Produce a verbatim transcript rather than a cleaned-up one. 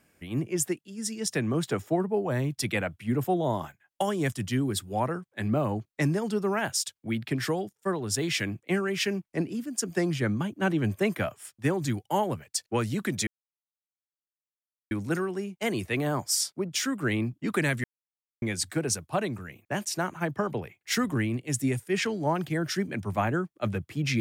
is the easiest and most affordable way to get a beautiful lawn. All you have to do is water and mow, and they'll do the rest. Weed control, fertilization, aeration, and even some things you might not even think of. They'll do all of it, while you can do literally anything else. With TruGreen, you can have your as good as a putting green. That's not hyperbole. TruGreen is the official lawn care treatment provider of the P G A